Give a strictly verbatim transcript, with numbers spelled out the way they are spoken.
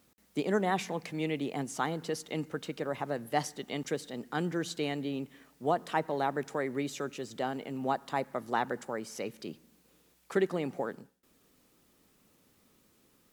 The international community and scientists in particular have a vested interest in understanding what type of laboratory research is done and what type of laboratory safety. Critically important.